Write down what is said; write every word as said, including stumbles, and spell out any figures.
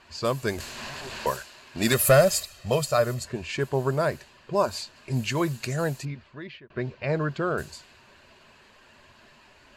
Something for. Need it fast? Most items can ship overnight. Plus, enjoy guaranteed free shipping and returns.